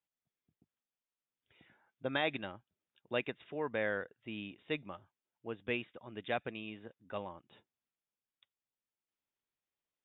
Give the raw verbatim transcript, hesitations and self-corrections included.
The Magna, like its forebear the Sigma, was based on the Japanese Galant.